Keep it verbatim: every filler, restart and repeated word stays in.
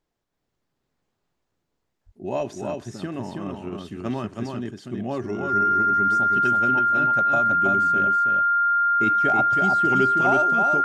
Waouh, c'est Waouh, c'est impressionnant, hein. impressionnant, Je hein. suis Je vraiment suis vraiment impressionné parce que impressionné moi, parce je que moi, je je je je je je je je me me sentirais sentirais vraiment vraiment incapable de le incapable de le faire. faire. Et tu as Et tu as appris sur appris le sur le tas ou tas